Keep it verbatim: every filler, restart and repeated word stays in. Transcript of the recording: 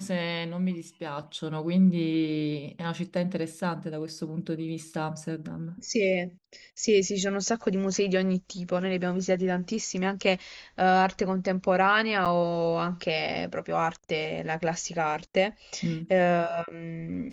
cose non mi dispiacciono, quindi è una città interessante da questo punto di vista, Amsterdam. Sì, sì, sì, ci sono un sacco di musei di ogni tipo, noi ne abbiamo visitati tantissimi, anche eh, arte contemporanea o anche proprio arte, la classica arte. Mm. Ehm,